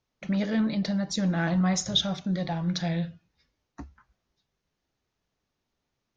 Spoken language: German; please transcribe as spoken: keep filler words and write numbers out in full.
mehreren internationalen Meisterschaften der Damen teil.